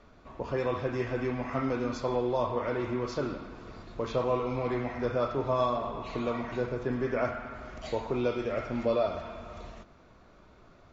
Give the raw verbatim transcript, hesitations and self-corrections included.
وخير الهدي هدي محمد صلى الله عليه وسلم، وشر الأمور محدثاتها، وكل محدثة بدعة، وكل بدعة ضلالة.